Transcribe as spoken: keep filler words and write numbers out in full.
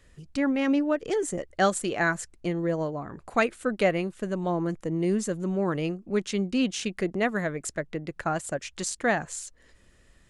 "Dear Mammy, what is it?" Elsie asked in real alarm, quite forgetting for the moment the news of the morning, which indeed she could never have expected to cause such distress.